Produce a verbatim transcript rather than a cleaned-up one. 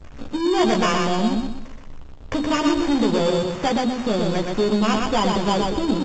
Never mind then. Because I'm through the way, so that thing must be not done the right thing.